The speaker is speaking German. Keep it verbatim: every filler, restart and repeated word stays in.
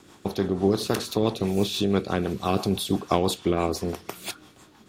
Auf der Geburtstagstorte muss sie mit einem Atemzug ausblasen.